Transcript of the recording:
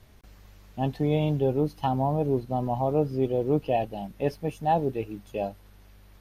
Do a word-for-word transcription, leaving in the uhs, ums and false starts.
من توی این دو روز تمام روزنامه‌ها رو زیر و رو کردم. اسمش نبوده هیچ جا.